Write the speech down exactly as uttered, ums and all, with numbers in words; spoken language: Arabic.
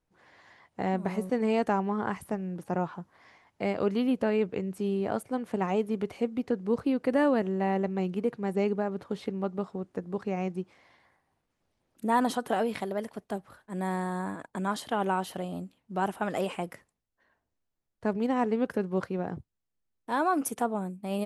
أه بحس اه. ان هي طعمها احسن بصراحة. أه قوليلي طيب، انتي اصلا في العادي بتحبي تطبخي وكده، ولا لما يجيلك مزاج بقى بتخشي المطبخ وتطبخي عادي؟ لا انا شاطره قوي، خلي بالك في الطبخ. انا انا عشرة على عشرة يعني، بعرف اعمل اي حاجه. طب مين علمك تطبخي بقى؟ اه مامتي طبعا، هي